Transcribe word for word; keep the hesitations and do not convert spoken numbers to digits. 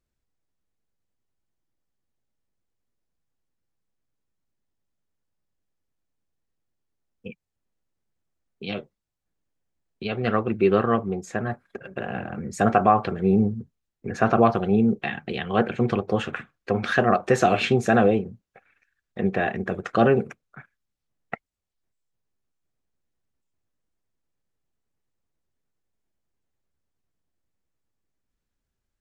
يا يا ابني الراجل بيدرب من سنة آه، من سنة أربعة وثمانين، من سنة أربعة وثمانين آه، يعني لغاية ألفين وتلتاشر. انت متخيل تسعة وعشرين سنة باين؟ انت انت بتقارن.